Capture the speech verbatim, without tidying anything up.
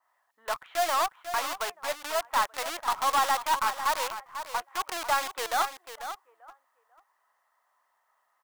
लक्षणं आणि वैद्यकीय चाचणी अहवालाच्या आधारे अचूक निदान केलं